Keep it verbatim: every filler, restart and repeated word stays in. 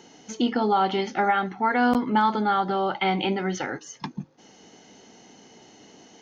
eco-lodges around Porto Maldonado and in the reserves.